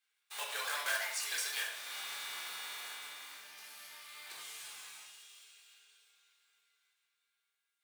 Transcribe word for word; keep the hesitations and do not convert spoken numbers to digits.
Hope you'll come back and see us again.